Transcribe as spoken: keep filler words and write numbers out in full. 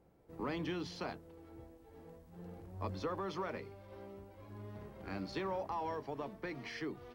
Ranges set. Observers ready. And zero hour for the big shoot.